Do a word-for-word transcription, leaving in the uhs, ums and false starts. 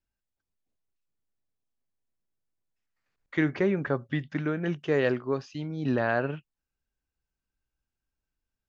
Creo que hay un capítulo en el que hay algo similar.